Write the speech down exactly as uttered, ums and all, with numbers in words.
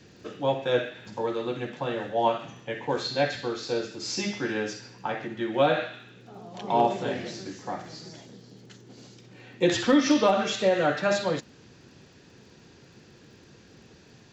well-fed or where they're living in plenty or want. And of course, the next verse says the secret is I can do what? All, All things through Christ. It's crucial to understand our testimonies.